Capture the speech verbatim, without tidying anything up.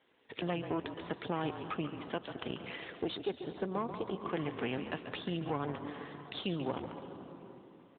labelled supply pre-subsidy, which gives us a market equilibrium of P one Q one.